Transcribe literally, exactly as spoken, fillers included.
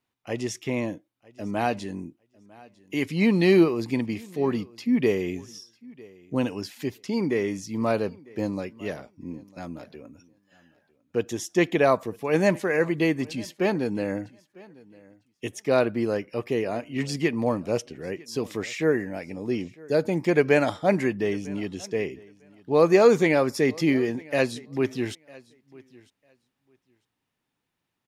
I just can't I just imagine. Can't, imagine. If you knew it was going to be forty-two days when it was fifteen days, you might have been like, yeah, I'm not doing this. But to stick it out for four, and then for every day that you spend in there, it's got to be like, okay, I, you're just getting more invested, right? So for sure, you're not going to leave. That thing could have been a hundred days and you'd have stayed. Well, the other thing I would say too, and as with your,